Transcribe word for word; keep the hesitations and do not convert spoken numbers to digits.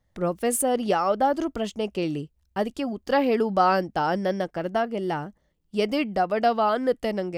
Professor ಯಾವ್ದಾದ್ರೂ ಪ್ರಶ್ನೆ ಕೇಳ್ಲಿ, ಅದ್ಕೆ ಉತ್ರ ಹೇಳು ಬಾ ಅಂತ ನನ್ನ ಕರ್ದಾಗೆಲ್ಲ ಎದೆ ಡವಡವ ಅನ್ನತ್ತೆ ನಂಗೆ.